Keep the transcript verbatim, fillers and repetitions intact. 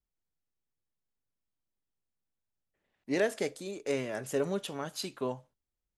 Vieras que aquí, eh, al ser mucho más chico,